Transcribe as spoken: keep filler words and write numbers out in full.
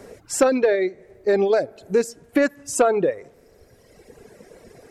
Sunday in Lent, this fifth Sunday,